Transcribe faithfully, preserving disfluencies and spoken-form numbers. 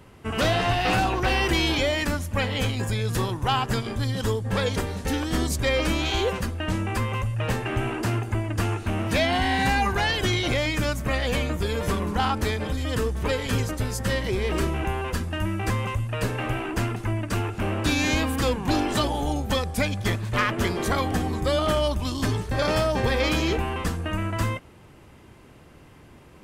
Well, Radiator Springs is a rockin' little place to stay. Yeah, Radiator Springs is a rockin' little place to stay. If the blues overtake you, I can tow those blues away.